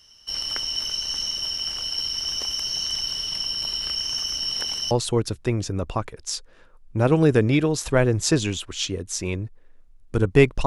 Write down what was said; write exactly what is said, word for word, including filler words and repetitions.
All sorts of things in the pockets. Not only the needles, thread, and scissors which she had seen, but a big